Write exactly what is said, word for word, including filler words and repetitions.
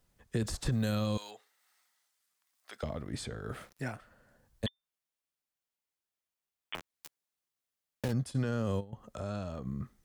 It's to know the God we serve. Yeah. And, and to know, um,